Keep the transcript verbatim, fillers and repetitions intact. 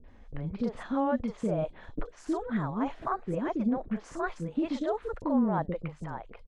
It is hard to say, but somehow I fancy I did not precisely hit it off with Comrade Bickersdyke.